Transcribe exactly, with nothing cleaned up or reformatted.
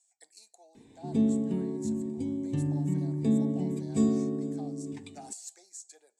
an equally bad experience if you were a baseball fan or a football fan, because the space didn't